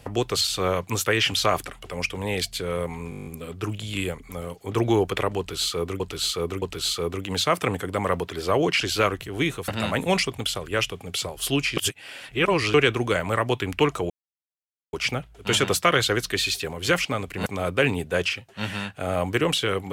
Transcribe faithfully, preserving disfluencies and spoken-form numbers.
работа с настоящим соавтором, потому что у меня есть другие, другой опыт работы с, работы с, работы с другими соавторами, когда мы работали заочно, за руки, выехав, uh-huh. там, он что-то написал, я что-то написал. В случае... И уже история другая. Мы работаем только очно. То uh-huh. есть это старая советская система. Взявши, например, на дальние дачи, uh-huh. беремся...